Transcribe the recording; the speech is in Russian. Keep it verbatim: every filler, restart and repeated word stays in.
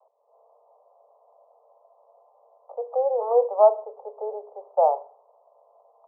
четыре мы двадцать четыре часа.